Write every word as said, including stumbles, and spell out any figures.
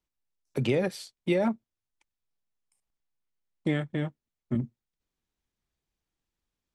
I guess. Yeah. Yeah. Yeah. Mm.